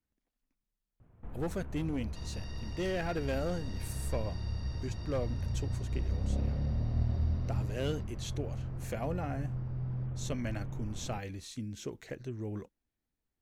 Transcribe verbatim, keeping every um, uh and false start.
Og hvorfor er det nu interessant? Jamen det har det været for Østblokken af to forskellige årsager. Der har været et stort færgeleje, som man har kunnet sejle sine såkaldte roll